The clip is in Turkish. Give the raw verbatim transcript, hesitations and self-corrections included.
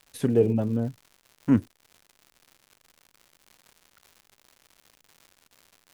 Sürülerinden mi? Hı.